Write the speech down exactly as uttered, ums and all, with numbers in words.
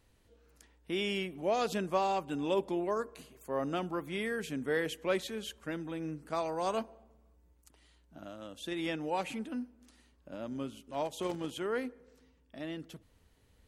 He was involved in local work for a number of years in various places, Kremmling, Colorado, uh, City in Washington, uh, also Missouri, and in